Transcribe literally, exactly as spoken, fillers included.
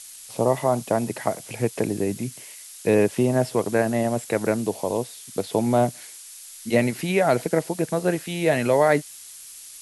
صراحة أنتِ عندِك حق في الحتّة اللي زي دي، آآ في ناس واخداها إن هي ماسكة براند وخلاص، بس هُم يعني في على فكرة في وجهة نظري في يعني اللي هو عايز